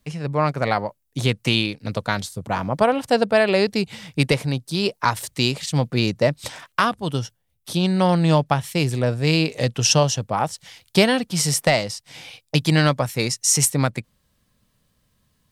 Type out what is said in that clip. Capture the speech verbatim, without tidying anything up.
δεν μπορώ να καταλάβω γιατί να το κάνεις αυτό το πράγμα. Παρ' όλα αυτά, εδώ πέρα λέει ότι η τεχνική αυτή χρησιμοποιείται από τους κοινωνιοπαθείς, δηλαδή ε, τους sociopaths και ναρκισσιστές. Οι κοινωνιοπαθείς συστηματικά